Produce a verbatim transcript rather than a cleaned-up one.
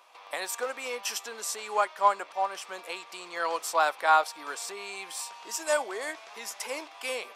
And it's going to be interesting to see what kind of punishment eighteen-year-old Slafkovsky receives. Isn't that weird? His tenth game